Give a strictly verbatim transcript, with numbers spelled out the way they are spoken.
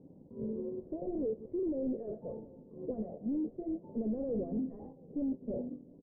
Seoul has two main airports, one at Yunsan and another one at Gimpo.